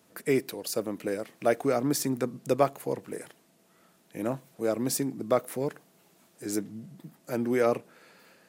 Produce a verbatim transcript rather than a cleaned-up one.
eight or seven player, like we are missing the the back four player. You know, we are missing the back four, is a, and we are